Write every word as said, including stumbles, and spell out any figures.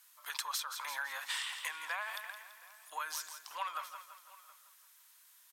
into a certain area, and that was one of the